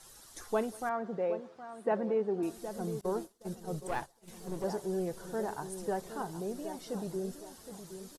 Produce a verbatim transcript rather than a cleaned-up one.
twenty-four hours a day, seven days a week, from birth until death. And it doesn't really occur to us to be like, huh, maybe I should be doing something.